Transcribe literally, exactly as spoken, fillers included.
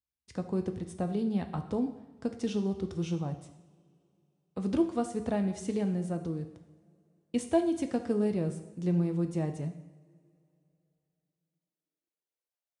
Какое-то представление о том, как тяжело тут выживать. Вдруг вас ветрами вселенной задует, и станете как Элариос для моего дяди.